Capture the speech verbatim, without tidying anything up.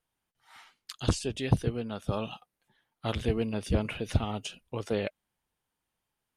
Astudiaeth ddiwinyddol ar ddiwinyddion rhyddhad o dde.